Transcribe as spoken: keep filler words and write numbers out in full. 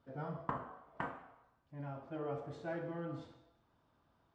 They're done. And I'll clear off the sideburns.